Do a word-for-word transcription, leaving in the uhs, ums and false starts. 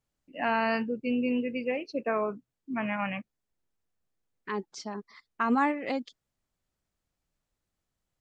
আহ দু তিন দিন যদি যাই সেটাও মানে অনেক। আচ্ছা। আমার